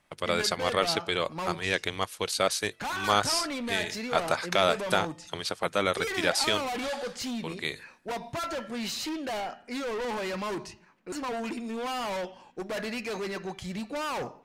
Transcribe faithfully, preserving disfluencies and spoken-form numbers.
para desamarrarse, pero a medida que más fuerza hace, más eh, atascada está, comienza a faltar la respiración, porque wapate kuishinda hiyo roho ya mauti, lazima ulimi wao ubadilike kwenye kukiri kwao.